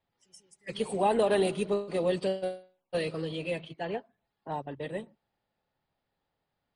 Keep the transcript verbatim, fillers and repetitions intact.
Estoy aquí jugando ahora en el equipo que he vuelto de cuando llegué aquí a Italia, a Valverde.